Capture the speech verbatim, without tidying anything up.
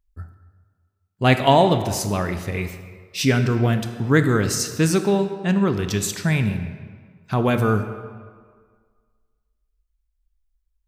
Like all of the Solari faith, she underwent rigorous physical and religious training. However,